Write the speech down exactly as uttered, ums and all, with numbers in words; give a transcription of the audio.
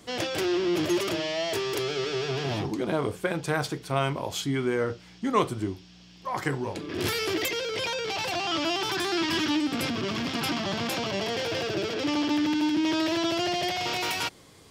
We're going to have a fantastic time. I'll see you there. You know what to do. Rock and roll.